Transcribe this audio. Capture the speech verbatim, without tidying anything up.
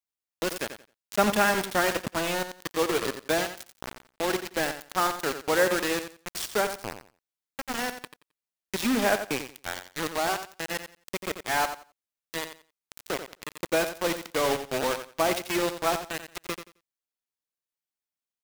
Listen, sometimes trying to plan to go to an event, sporting event, concert, whatever it is, it's stressful. Because you have game time. Your last minute ticket app, and it's the best place to go for buy deals, last minute tickets.